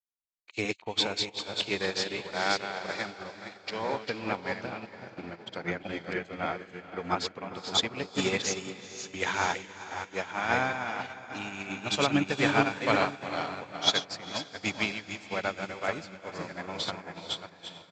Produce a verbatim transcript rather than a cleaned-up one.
¿Qué cosas quieres lograr? Por ejemplo, yo tengo una meta y me gustaría cumplirla lo más pronto posible y es viajar, viajar y no solamente viajar para, para conocer, sino vivir fuera de mi país, porque tenemos algunos